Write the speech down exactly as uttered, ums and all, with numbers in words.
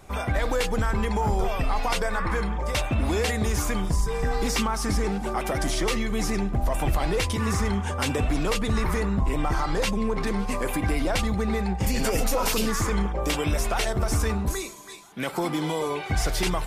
Ewe bunanimo, apa bena bim. Wearing his sim, his mass is in. I try to show you reason. Far from fanakilism, and there be no believing. In my hamebun with him, every day I be winning. D J talking his sim, they will less I ever sin. Nekobi mo, Sachima